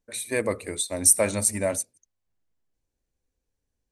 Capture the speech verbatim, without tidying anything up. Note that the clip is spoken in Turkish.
şeye bakıyorsun. Hani staj nasıl giderse.